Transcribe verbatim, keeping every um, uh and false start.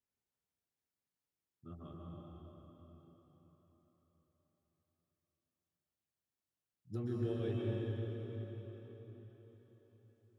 Zombie Boy.